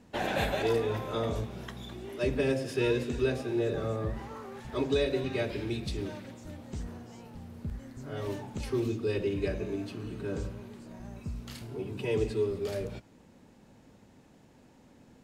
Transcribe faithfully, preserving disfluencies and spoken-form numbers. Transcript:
And um, like Pastor said, it's a blessing that um, I'm glad that he got to meet you. I'm truly glad that he got to meet you, because when you came into his life,